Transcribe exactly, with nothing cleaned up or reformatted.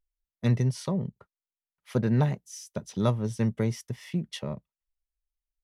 and in song, for the nights that lovers embrace the future.